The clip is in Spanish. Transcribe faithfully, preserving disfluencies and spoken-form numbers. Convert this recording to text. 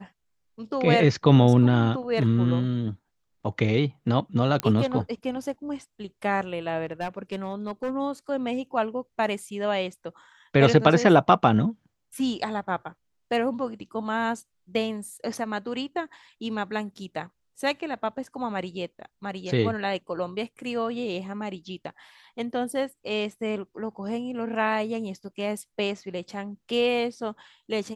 Un Que es tubérculo, como es como un una... tubérculo. mm, ok, no, no la Es que no, conozco. es que no sé cómo explicarle, la verdad, porque no, no conozco en México algo parecido a esto. Pero Pero se parece a entonces, la papa, ¿no? sí, a la papa, pero es un poquitico más densa, o sea, más durita y más blanquita. Sé que la papa es como amarilleta, amarillenta. Sí. Bueno, la de Colombia es criolla y es amarillita. Entonces, este, lo lo cogen y lo rayan y esto queda espeso y le echan queso, le echan